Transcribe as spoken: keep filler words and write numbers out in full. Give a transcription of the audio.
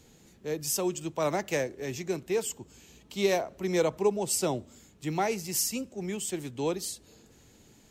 é, de Saúde do Paraná, que é, é gigantesco, que é, primeiro, a promoção de mais de cinco mil servidores,